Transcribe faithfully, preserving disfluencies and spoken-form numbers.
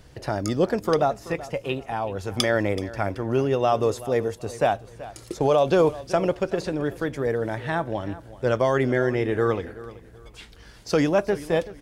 Time. You're looking for about six to eight hours of marinating time to really allow those flavors to set. So what I'll do is I'm going to put this in the refrigerator, and I have one that I've already marinated earlier. So you let this sit